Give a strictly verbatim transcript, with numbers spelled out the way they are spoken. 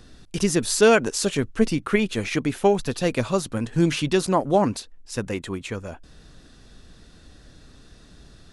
"It is absurd that such a pretty creature should be forced to take a husband whom she does not want," said they to each other.